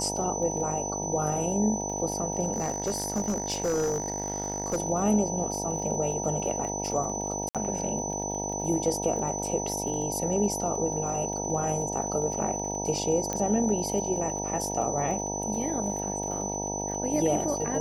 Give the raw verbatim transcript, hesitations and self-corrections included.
start with like wine or something, like just something chilled, because wine is not something where you're gonna get like drunk type of thing. You just get like tipsy. So maybe start with like wines that go with like dishes, because I remember you said you like pasta, right? Yeah, the pasta. Oh yeah, yeah people so add